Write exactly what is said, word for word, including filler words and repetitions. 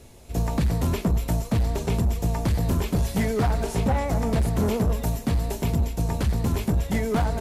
You understand this groove. You understand.